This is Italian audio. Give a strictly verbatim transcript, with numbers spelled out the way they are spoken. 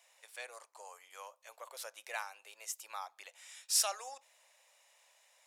è vero orgoglio, è un qualcosa di grande, inestimabile. Salute